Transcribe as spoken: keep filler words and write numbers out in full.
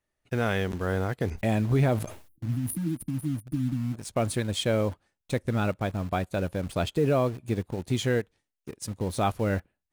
And I am Brian Ocken. And we have sponsoring the show. Check them out at python bytes dot f m slash datadog. Get a cool t-shirt, get some cool software.